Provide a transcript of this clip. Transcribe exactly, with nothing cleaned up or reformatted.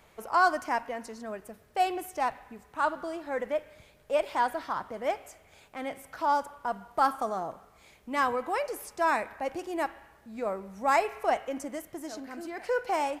All the tap dancers know it. It's a famous step. You've probably heard of it. It has a hop in it, and it's called a buffalo. Now we're going to start by picking up your right foot into this position. So come to your coupe.